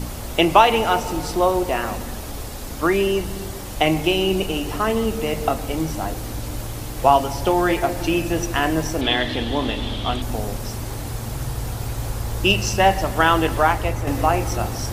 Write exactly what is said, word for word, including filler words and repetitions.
inviting us to slow down, breathe, and gain a tiny bit of insight while the story of Jesus and the Samaritan woman unfolds. Each set of rounded brackets invites us